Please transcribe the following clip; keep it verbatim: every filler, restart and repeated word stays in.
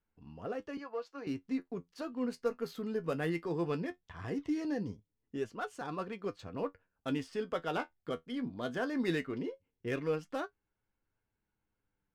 मलाई त यो वस्तु यति उच्च गुणस्तरको सुनले बनाइएको हो भन्ने थाहै थिएन नि। यसमा सामग्रीको छनोट अनि शिल्पकला कति मजाले मिलेको नि। हेर्नुहोस् त।